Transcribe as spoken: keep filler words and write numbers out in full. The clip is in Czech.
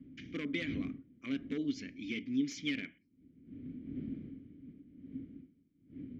proběhla, ale pouze jedním směrem.